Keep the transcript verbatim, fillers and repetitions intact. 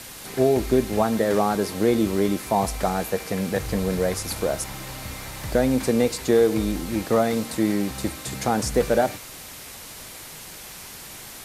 All good one-day riders, really, really fast guys that can that can win races for us. Going into next year, we, we're growing to, to, to try and step it up.